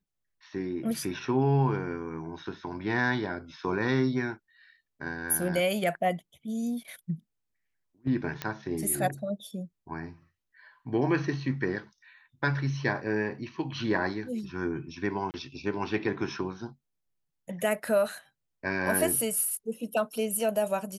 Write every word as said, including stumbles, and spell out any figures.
C'est, il fait Oui, chaud, euh, on se sent bien, il y a du soleil. Euh, soleil, il n'y a pas de pluie, oui, ben ça tu c'est... seras tranquille. Ouais. Bon, ben c'est super. Patricia, euh, il faut que j'y aille. Oui. Je, je vais manger, je vais manger quelque chose. D'accord. En fait, Euh, c'est, ce fut un plaisir d'avoir